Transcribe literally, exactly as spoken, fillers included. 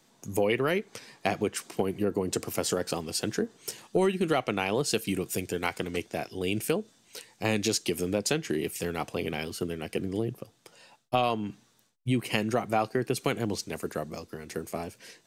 Void Right, at which point you're going to Professor X on the Sentry. Or you can drop a Nihilus if you don't think they're not going to make that lane fill, and just give them that Sentry if they're not playing a Nihilus and they're not getting the lane fill. Um, you can drop Valkyrie at this point. I almost never drop Valkyrie on turn five.